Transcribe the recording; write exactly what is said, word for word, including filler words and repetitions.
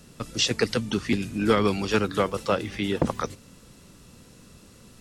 بشكل تبدو في اللعبة مجرد لعبة طائفية فقط.